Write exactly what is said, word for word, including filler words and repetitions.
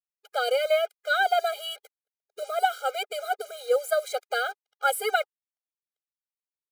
कार्यालयात का आला नाहीत? तुम्हाला हवे तेव्हा तुम्ही येऊ जाऊ शकता असे वाट